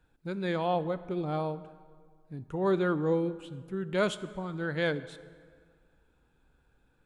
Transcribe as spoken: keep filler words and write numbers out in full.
Then they all wept aloud, and tore their robes, and threw dust upon their heads.